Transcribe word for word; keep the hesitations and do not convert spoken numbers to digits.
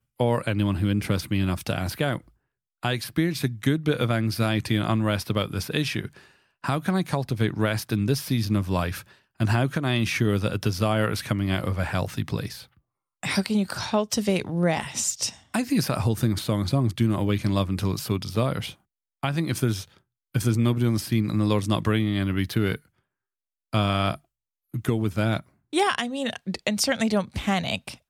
or anyone who interests me enough to ask out. I experienced a good bit of anxiety and unrest about this issue. How can I cultivate rest in this season of life, and how can I ensure that a desire is coming out of a healthy place? How can you cultivate rest? I think it's that whole thing of Song of Songs, do not awaken love until it so desires. I think if there's if there's nobody on the scene and the Lord's not bringing anybody to it, uh, go with that. Yeah, I mean, and certainly don't panic.